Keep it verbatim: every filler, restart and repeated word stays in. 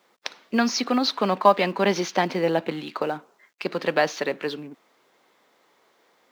Non si conoscono copie ancora esistenti della pellicola, che potrebbe essere presumib